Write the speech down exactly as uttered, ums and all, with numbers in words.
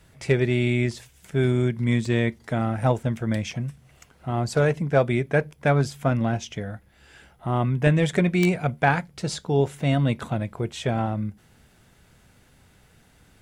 activities, food, music, uh, health information. Uh, so I think that'll be that. That was fun last year. Um, then there's going to be a back-to-school family clinic, which um,